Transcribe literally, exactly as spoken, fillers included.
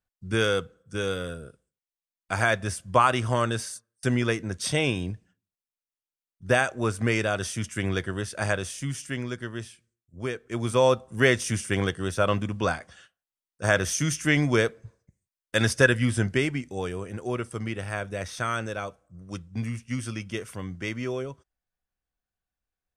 the the I had this body harness simulating the chain that was made out of shoestring licorice. I had a shoestring licorice whip. It was all red shoestring licorice. I don't do the black. I had a shoestring whip, and instead of using baby oil, in order for me to have that shine that I would usually get from baby oil,